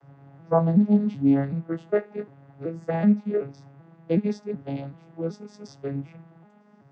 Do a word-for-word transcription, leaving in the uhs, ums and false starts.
From an engineering perspective, the Fantia's biggest advantage was the suspension.